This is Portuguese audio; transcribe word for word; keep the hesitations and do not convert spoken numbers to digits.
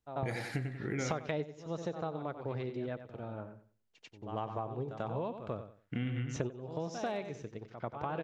Só que aí se você tá numa correria pra, tipo, lavar muita roupa, uhum. Você não consegue, você tem que ficar parando